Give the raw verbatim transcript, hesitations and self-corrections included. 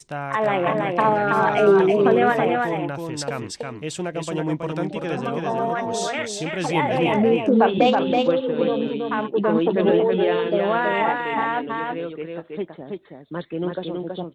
เขาเรียกว่าอะไรes una campaña muy importante y que desde luego pues siempre es bienvenida คือแบบเด้งเด้งความอุดมสมบูรณ์แต่ว่าmás que nunca son